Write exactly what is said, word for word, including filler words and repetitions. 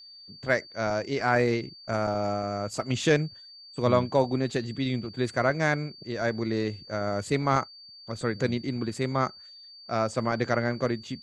track uh, A I uh, submission. So kalau hmm. kau guna ChatGPT untuk tulis karangan, A I boleh uh, semak, oh, sorry turn it in boleh semak uh, sama ada karangan kau di